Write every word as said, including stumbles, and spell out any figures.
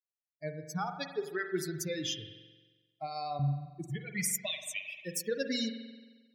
And the topic is representation. Um, it's going to be spicy. It's going to be